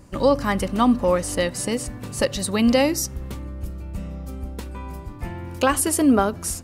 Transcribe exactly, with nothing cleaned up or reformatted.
and all kinds of non-porous surfaces such as windows, glasses and mugs,